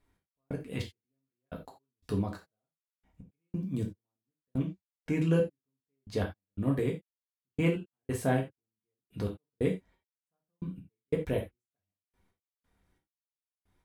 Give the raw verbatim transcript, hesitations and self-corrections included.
ᱧᱩᱛᱩᱢ ᱟᱠᱟᱫᱟ᱾ ᱧᱩᱛᱩᱢ ᱢᱤᱫᱴᱟᱝ ᱛᱤᱨᱞᱟᱹ ᱡᱟᱦᱟᱸ ᱱᱚᱰᱮ ᱜᱮᱞ ᱟᱨᱮᱥᱟᱭ ᱫᱚᱥᱚᱠ ᱨᱮ ᱯᱨᱮᱠᱴᱤᱥ